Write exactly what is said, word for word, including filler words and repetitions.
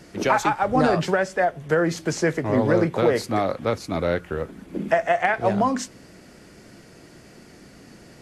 I, I want to no. address that very specifically, well, really that, quick. That's not, that's not accurate. A, a, yeah. Amongst